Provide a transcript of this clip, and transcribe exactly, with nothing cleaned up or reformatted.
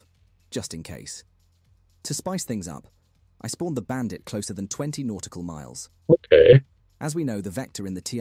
just in case. To spice things up, I spawned the Bandit closer than twenty nautical miles. Okay. As we know, the vector in the T